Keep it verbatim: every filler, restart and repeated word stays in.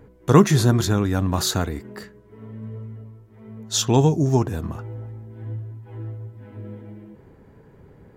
Proč zemřel Jan Masaryk? Slovo úvodem.